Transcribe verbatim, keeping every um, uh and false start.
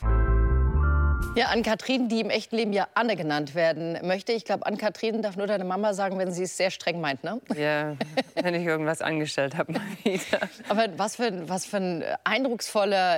Ja, Ann-Kathrin, die im echten Leben ja Anne genannt werden möchte. Ich glaube, Ann-Kathrin darf nur deine Mama sagen, wenn sie es sehr streng meint, ne? Ja, wenn ich irgendwas angestellt habe mal wieder. Aber was für, was für ein eindrucksvoller